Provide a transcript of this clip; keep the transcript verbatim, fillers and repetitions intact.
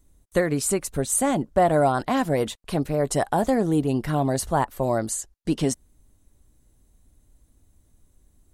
thirty-six percent better on average compared to other leading commerce platforms. Because